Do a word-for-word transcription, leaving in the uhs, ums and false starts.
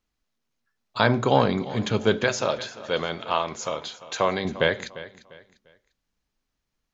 "I'm going into the desert," the man answered, turning back.